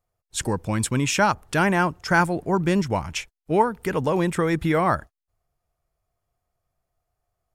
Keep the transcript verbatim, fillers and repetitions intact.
Score points when you shop, dine out, travel, or binge watch. Or get a low intro A P R.